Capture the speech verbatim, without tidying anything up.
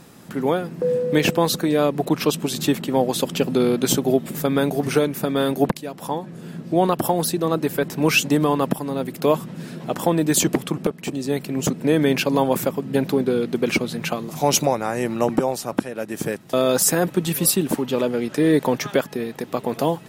plus loin. Mais je pense qu'il y a beaucoup de choses positives qui vont ressortir de, de ce groupe. Enfin, un groupe jeune, enfin, un groupe qui apprend, où on apprend aussi dans la défaite. Moi, je dis, mais on apprend dans la victoire. Après, on est déçus pour tout le peuple tunisien qui nous soutenait, mais Inch'Allah, on va faire bientôt de, de belles choses, Inch'Allah. Franchement, Naïm, l'ambiance après la défaite. Euh, c'est un peu difficile, il faut dire la vérité. Quand tu perds, t'es, t'es pas content.